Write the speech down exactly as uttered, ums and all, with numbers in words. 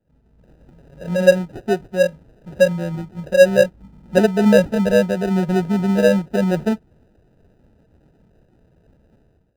أنا نتحدث عن مثال بلد المهتم بران تدر مثل جود مران سنة